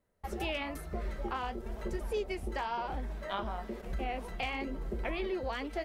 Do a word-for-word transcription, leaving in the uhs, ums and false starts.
Experience uh, to see this star. Uh-huh. Yes, and I really wanted